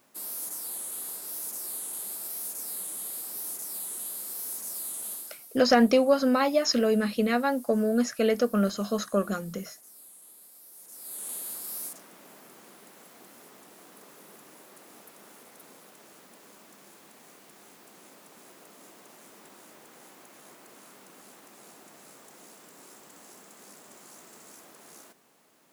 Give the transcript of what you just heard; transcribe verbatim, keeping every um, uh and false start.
Los antiguos mayas lo imaginaban como un esqueleto con los ojos colgantes.